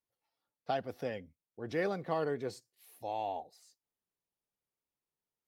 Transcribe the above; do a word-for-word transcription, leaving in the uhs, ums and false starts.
type of thing where Jalen Carter just falls.